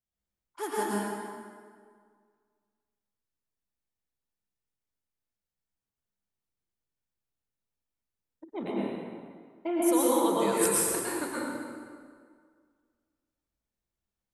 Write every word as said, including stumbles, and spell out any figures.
Değil mi? En son o diyorsun.